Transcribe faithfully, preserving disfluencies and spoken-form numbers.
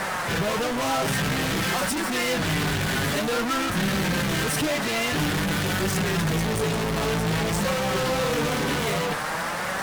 Well, the walls are too thin, and the roof is caved in. This year's Christmas Eve was so